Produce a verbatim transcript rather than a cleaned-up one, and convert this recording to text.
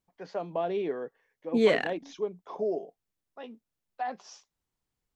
to somebody or go yeah. for a night swim, cool. Like, that's